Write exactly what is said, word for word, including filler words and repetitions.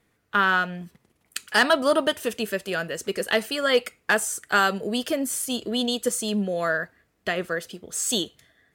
Um, I'm a little bit fifty-fifty on this because I feel like as um we can see we need to see more diverse people. See,